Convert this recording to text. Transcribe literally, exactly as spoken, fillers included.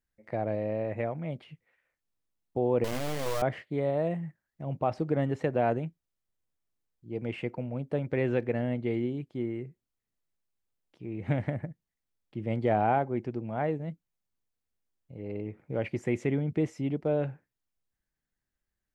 cara, é realmente. Porém, eu acho que é, é um passo grande a ser dado, hein? Ia mexer com muita empresa grande aí que, que, que vende a água e tudo mais, né? É, eu acho que isso aí seria um empecilho para